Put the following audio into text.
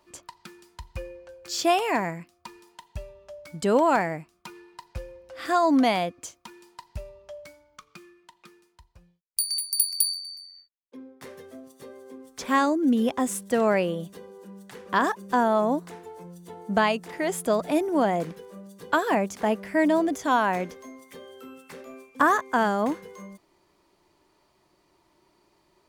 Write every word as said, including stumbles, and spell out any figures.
chair, door, helmet. Tell Me a Story. Uh-oh, by Crystal Inwood. Art by Colonel Matard. Uh-oh.